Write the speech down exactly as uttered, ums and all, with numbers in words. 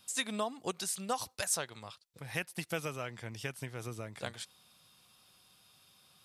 sie genommen und es noch besser gemacht. Hätte es nicht besser sagen können. Ich hätte es nicht besser sagen können. Dankeschön.